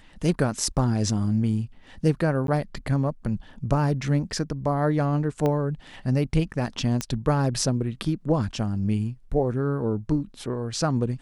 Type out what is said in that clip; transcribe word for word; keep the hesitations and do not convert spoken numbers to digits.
They've got spies on me. They've got a right to come up and buy drinks at the bar yonder for'ard, and they take that chance to bribe somebody to keep watch on me, Porter or Boots or somebody.